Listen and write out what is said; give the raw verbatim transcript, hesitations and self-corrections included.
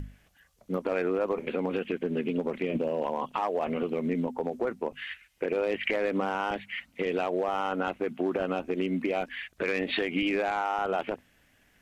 no cabe duda, porque somos el setenta y cinco por ciento agua nosotros mismos como cuerpo. Pero es que además el agua nace pura, nace limpia, pero enseguida las